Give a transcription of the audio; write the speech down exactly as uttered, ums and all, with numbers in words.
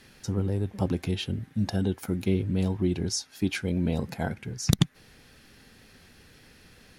is a related publication intended for gay male readers featuring male characters.